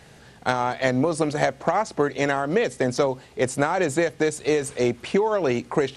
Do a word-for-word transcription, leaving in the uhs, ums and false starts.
Uh, and Muslims have prospered in our midst. And so it's not as if this is a purely Christian